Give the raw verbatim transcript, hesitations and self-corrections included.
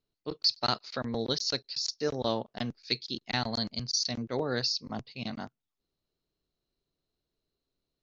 Bookspot for Melissa Castillo and Vicki Allen in Sandoris, Montana.